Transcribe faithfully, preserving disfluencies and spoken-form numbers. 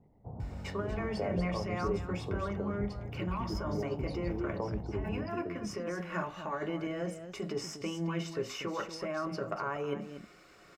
Letters and their sounds for spelling words can also make a difference. Have you ever considered how hard it is to distinguish the short sounds of I and